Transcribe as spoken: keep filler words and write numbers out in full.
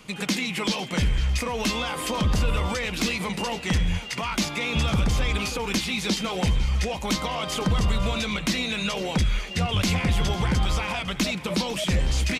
cathedral open, throw a left hook to the ribs, leave him broken. Box game, levitate him so that Jesus know him. Walk with God so everyone in Medina know him. Y'all are casual rappers, I have a deep devotion. Speak